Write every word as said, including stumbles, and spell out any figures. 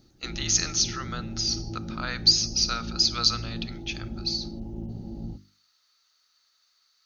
In these instruments, the pipes serve as resonating chambers.